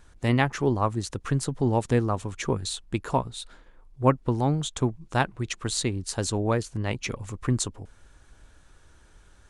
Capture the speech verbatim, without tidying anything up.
Their natural love is the principle of their love of choice, because what belongs to that which precedes has always the nature of a principle.